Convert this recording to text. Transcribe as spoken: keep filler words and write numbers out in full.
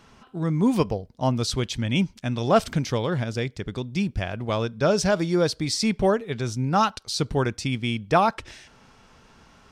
removable on the Switch Mini, and the left controller has a typical D-pad. While it does have a U S B C port, it does not support a T V dock.